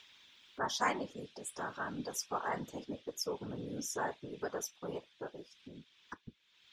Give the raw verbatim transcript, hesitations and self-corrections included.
Wahrscheinlich liegt es daran, dass vor allem technikbezogene Newsseiten über das Projekt berichten.